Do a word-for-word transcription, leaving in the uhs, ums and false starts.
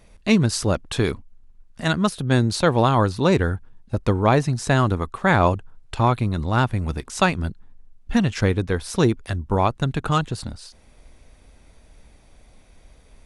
Amos slept too, and it must have been several hours later that the rising sound of a crowd talking and laughing with excitement penetrated their sleep and brought them to consciousness.